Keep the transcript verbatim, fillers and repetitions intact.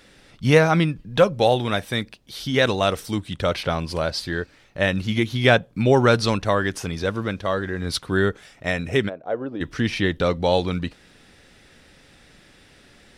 Yeah, I mean, Doug Baldwin, I think he had a lot of fluky touchdowns last year, and he he got more red zone targets than he's ever been targeted in his career. And, hey, man, I really appreciate Doug Baldwin because